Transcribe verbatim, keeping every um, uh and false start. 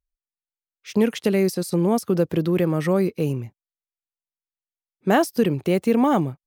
Šnirkštelėjusi su nuoskauda pridūrė mažoji Eimi. Mes turim tėtį ir mamą,